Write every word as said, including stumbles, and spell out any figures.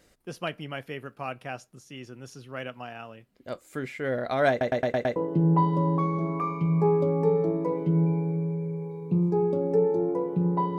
This might be my favorite podcast this season. This is right up my alley. Oh, for sure. All right. I, I, I...